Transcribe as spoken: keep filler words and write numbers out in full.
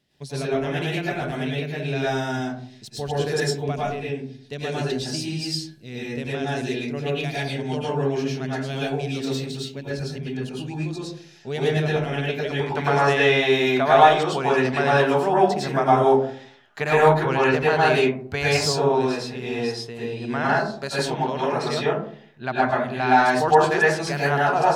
O sea, la Panamericana, la Panamericana y la Sportstech comparten temas de chasis, eh, temas de electrónica en el motor Revolution Max nueve mil doscientos cincuenta centímetros cúbicos. Obviamente la Panamericana tiene un poquito más de caballos por el tema del off-road, sin embargo, creo que por el tema de peso este, y demás, peso motor, rotación, la, la, la Sportstech se queda atrás.